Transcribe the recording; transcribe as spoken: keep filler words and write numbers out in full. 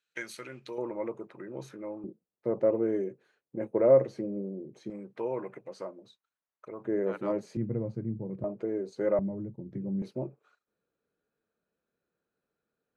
pensar en todo lo malo que tuvimos, sino tratar de mejorar sin, sin todo lo que pasamos. Creo que al Claro, final siempre va a ser importante ser amable contigo mismo